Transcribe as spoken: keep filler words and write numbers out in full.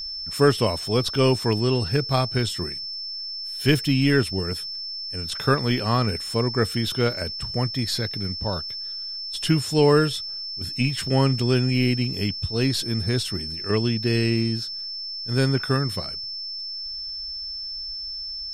First off, let's go for a little hip-hop history. fifty years worth, and it's currently on at Fotografiska at twenty-second and Park. It's two floors, with each one delineating a place in history, the early days, and then the current vibe.